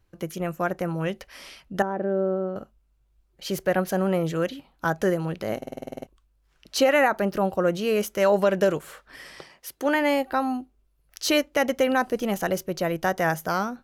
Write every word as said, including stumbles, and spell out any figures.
te ținem foarte mult, dar și sperăm să nu ne înjuri atât de multe. Cererea pentru oncologie este over the roof. Spune-ne cam ce te-a determinat pe tine să alegi specialitatea asta